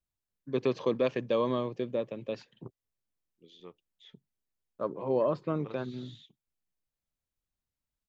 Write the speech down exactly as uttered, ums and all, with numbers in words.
بتدخل بقى في الدوامة وتبدأ تنتشر. بالظبط. طب هو أصلا كان بس